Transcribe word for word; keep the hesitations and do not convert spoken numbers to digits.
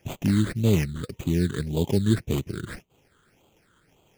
Steve's names appeared in local newspapers.